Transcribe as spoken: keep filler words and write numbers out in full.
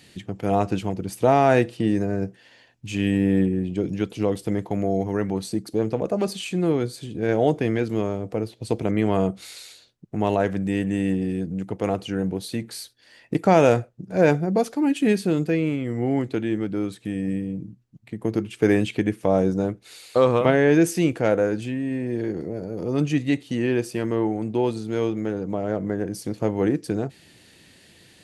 de campeonato de Counter-Strike, né? De, de, de outros jogos também, como Rainbow Six mesmo. Tava, tava assistindo esse- é, ontem mesmo, ah, apareceu- passou pra mim uma, uma live dele de um campeonato de Rainbow Six. E, cara, é, é basicamente isso. Não tem muito ali, meu Deus, que, que conteúdo diferente que ele faz, né? Aham. Mas, assim, cara, de, eu não diria que ele, assim, é meu, um dos meus me- maiores melhores favoritos, né?